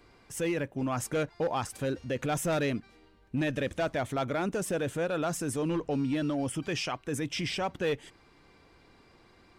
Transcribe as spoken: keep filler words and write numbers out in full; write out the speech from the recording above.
să-i recunoască o astfel de clasare. Nedreptatea flagrantă se referă la sezonul o mie nouă sute șaptezeci și șapte,